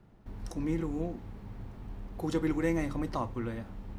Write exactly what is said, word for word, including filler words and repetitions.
กูไม่รู้กูจะไปรู้ได้ไงเขาไม่ตอบกูเลยอะ